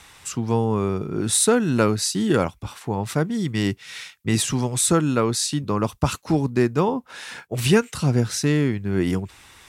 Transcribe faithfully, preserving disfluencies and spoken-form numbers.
Souvent, heu, seuls là aussi, alors parfois en famille, mais mais souvent seuls là aussi dans leur parcours d'aidant. On vient de traverser une et on